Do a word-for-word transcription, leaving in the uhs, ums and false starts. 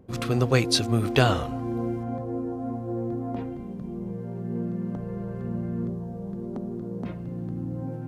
when the weights have moved down.